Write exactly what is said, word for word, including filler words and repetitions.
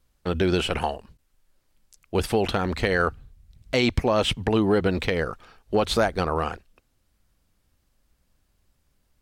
to do this at home with full-time care, A-plus blue ribbon care. What's that going to run?